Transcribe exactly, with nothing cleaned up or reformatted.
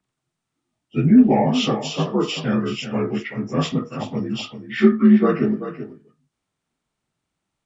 The new law sets separate standards by which investment companies should be regulated.